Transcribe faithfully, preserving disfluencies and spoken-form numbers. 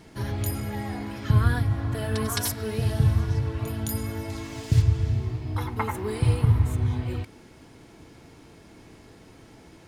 Behind there is a screen. On both ways.